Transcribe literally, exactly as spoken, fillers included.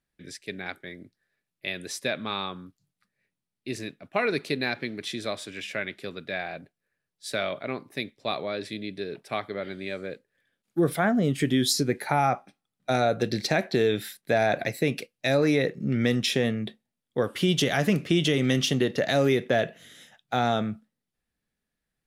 this kidnapping, and the stepmom isn't a part of the kidnapping, but she's also just trying to kill the dad. So I don't think plot-wise you need to talk about any of it. We're finally introduced to the cop, uh, the detective that I think Elliot mentioned, or P J. I think P J mentioned it to Elliot that um,